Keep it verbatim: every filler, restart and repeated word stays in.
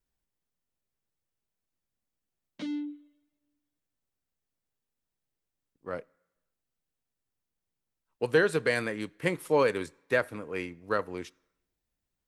Right. Well, there's a band that you Pink Floyd was definitely revolution